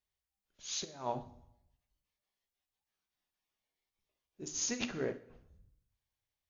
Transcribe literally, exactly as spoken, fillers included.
shall the secret